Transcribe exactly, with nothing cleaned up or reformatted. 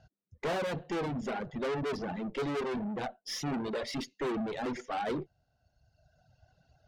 caratterizzati da un design che li renda simili a sistemi hi-fi